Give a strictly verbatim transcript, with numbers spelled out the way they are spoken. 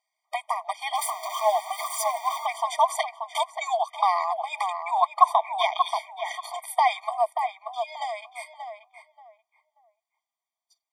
ในต่างประเทศแล้วสังคมไม่รู้สึกว่าทำไมเขาชอบใส่ชุดหยวกมาไม่ถึงหยวกก็ของใหญ่ใส่มาใส่มาเลยเลย